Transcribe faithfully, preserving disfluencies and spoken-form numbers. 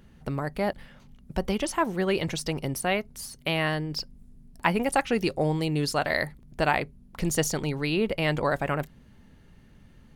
the market, but they just have really interesting insights. And I think it's actually the only newsletter that I consistently read, and or if I don't have